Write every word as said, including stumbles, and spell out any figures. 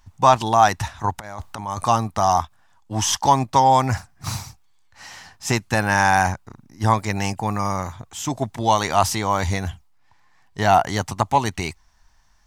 Bud Light rupeaa ottamaan kantaa uskontoon, sitten äh, johonkin niin kuin, äh, sukupuoliasioihin ja, ja tota politiikkaan.